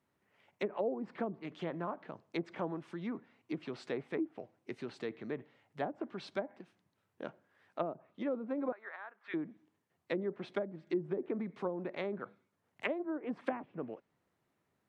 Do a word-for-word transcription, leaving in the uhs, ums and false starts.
It always comes. It can't not come. It's coming for you if you'll stay faithful, if you'll stay committed. That's a perspective. Yeah. Uh, you know, the thing about your attitude and your perspectives is they can be prone to anger. Anger is fashionable.